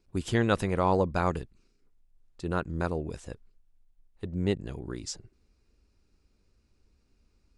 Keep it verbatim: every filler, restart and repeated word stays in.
We care nothing at all about it. Do not meddle with it. Admit no reason.